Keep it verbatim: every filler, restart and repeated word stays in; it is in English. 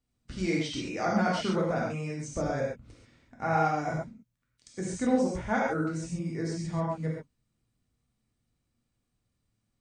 P H D. I'm not sure what that means, but uh, is Skittles a pet, or is he is he talking about